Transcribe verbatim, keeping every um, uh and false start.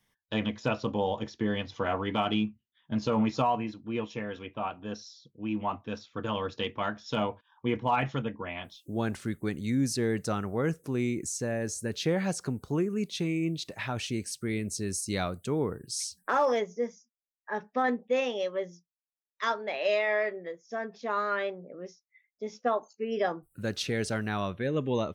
an accessible experience for everybody. And so when we saw these wheelchairs, we thought this, we want this for Delaware State Parks. So we applied for the grant. One frequent user, Don Worthley, says the chair has completely changed how she experiences the outdoors. Oh, it's just a fun thing. It was out in the air and the sunshine. It was just felt freedom. The chairs are now available at